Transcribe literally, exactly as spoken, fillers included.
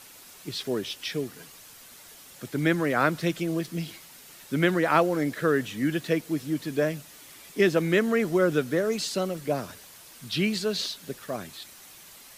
is for his children. But the memory I'm taking with me, the memory I want to encourage you to take with you today, is a memory where the very Son of God, Jesus the Christ,